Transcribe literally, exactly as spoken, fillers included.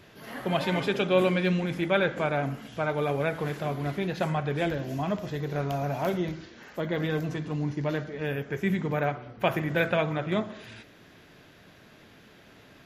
Como así hemos hecho todos los medios municipales para, para colaborar con esta vacunación, ya sean materiales o humanos, pues si hay que trasladar a alguien o hay que abrir algún centro municipal específico para facilitar esta vacunación.